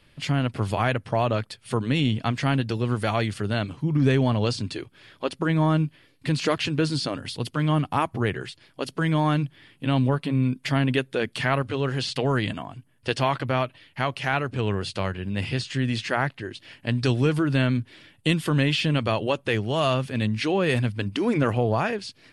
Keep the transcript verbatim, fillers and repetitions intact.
I'm trying to provide a product for me. I'm trying to deliver value for them. Who do they want to listen to? Let's bring on construction business owners. Let's bring on operators. Let's bring on, you know, I'm working, trying to get the Caterpillar historian on to talk about how Caterpillar was started and the history of these tractors, and deliver them information about what they love and enjoy and have been doing their whole lives,